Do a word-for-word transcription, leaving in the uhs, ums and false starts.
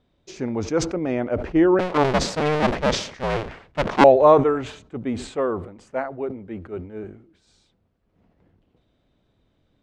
Christian was just a man appearing on the scene of history to call others to be servants. That wouldn't be good news.